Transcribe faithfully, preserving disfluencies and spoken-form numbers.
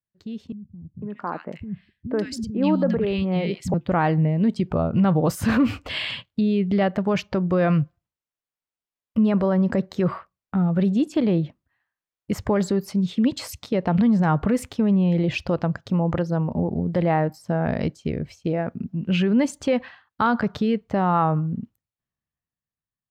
химикаты. То, То есть и удобрения, и натуральные, ну типа навоз. И для того, чтобы не было никаких а, вредителей, используются не химические, там, ну не знаю, опрыскивание или что там, каким образом удаляются эти все живности, а какие-то